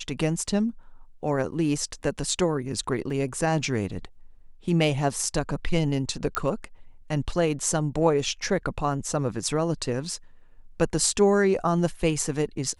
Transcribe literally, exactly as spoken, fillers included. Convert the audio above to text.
against him, or at least that the story is greatly exaggerated. He may have stuck a pin into the cook and played some boyish trick upon some of his relatives, but the story on the face of it is